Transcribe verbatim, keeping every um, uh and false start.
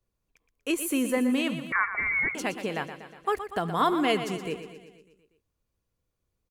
اس season میں اچھا کھیلا اور تمام میچ جیتے۔